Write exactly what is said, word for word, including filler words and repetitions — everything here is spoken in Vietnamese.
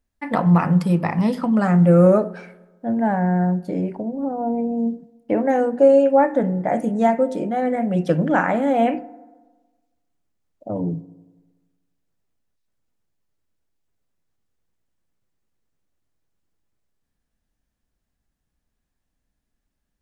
tác động mạnh thì bạn ấy không làm được, nên là chị cũng hơi kiểu như cái quá trình cải thiện da của chị nó đang bị chững lại á em. Ừ.